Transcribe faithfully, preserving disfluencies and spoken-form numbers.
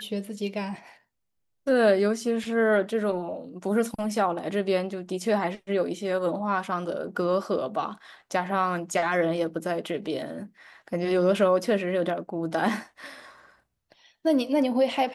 学自己干。对，尤其是这种不是从小来这边，就的确还是有一些文化上的隔阂吧，加上家人也不在这边，感觉有的时候确实是有点儿孤单。那你那你会害